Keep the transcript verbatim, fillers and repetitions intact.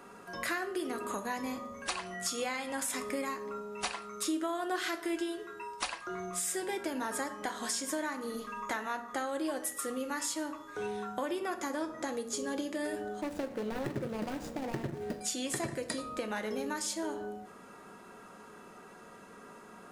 甘美の黄金、慈愛の桜、希望の白銀、すべて混ざった星空にたまった織を包みましょう。織のたどった道のり分、細く長く伸ばしたら小さく切って丸めましょう。